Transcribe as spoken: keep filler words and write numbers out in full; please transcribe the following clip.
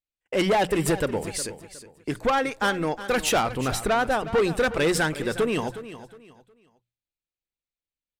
e gli altri Z-Boys, i quali hanno tracciato una strada poi intrapresa anche da Tony Hawk